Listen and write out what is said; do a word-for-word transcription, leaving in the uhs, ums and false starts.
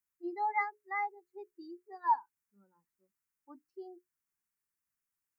你都让斯莱特吹笛子了，诺拉说。我听